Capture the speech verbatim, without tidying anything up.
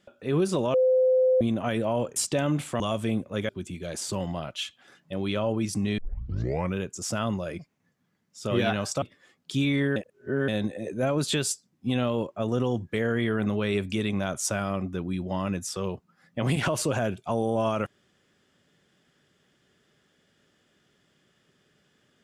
It was a lot. Of, I mean, I all stemmed from loving like with you guys so much, and we always knew wanted it to sound like. So yeah. you know, stuff gear, and that was just you know a little barrier in the way of getting that sound that we wanted. So, and we also had a lot of